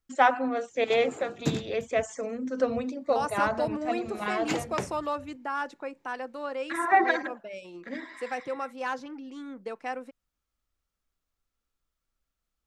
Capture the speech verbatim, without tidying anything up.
Conversar com você sobre esse assunto. Tô muito Nossa, eu empolgada, tô muito muito feliz com a animada. sua novidade com a Itália. Adorei saber também. Você vai ter uma viagem linda. Eu quero ver